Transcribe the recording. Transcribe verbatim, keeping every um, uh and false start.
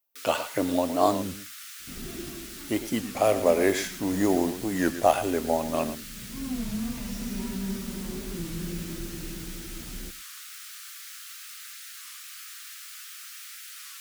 قهرمانان، یکی پرورش روی الگوی پهلوانان.